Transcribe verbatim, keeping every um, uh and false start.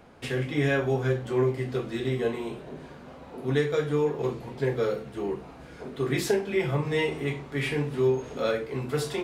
Speciality है वो है जोड़ों की तब्दीली, यानी कूल्हे का जोड़ और घुटने का जोड़। तो रिसेंटली हमने एक पेशेंट जो एक इंटरेस्टिंग